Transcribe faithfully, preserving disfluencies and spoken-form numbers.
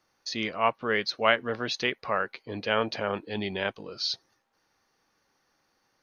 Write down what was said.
C operates White River State Park in downtown Indianapolis.